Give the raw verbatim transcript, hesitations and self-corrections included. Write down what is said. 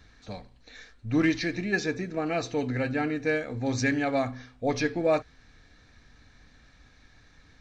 Дури четириесет и два на сто од граѓаните во земјава очекуваат